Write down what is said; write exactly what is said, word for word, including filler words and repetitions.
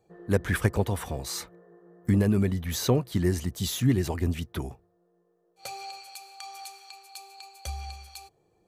la plus fréquente en France. Une anomalie du sang qui lèse les tissus et les organes vitaux.